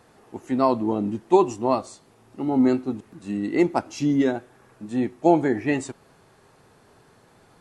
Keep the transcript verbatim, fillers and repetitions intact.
o final do ano de todos nós um momento de empatia, de convergência.